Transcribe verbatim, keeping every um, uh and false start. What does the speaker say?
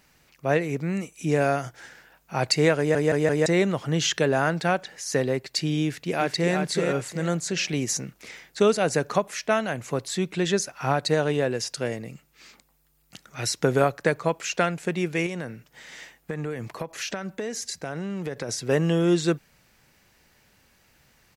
weil eben ihr Arteriensystem noch nicht gelernt hat, selektiv die Arterien zu öffnen und zu schließen. So ist also der Kopfstand ein vorzügliches arterielles Training. Was bewirkt der Kopfstand für die Venen? Wenn du im Kopfstand bist, dann wird das venöse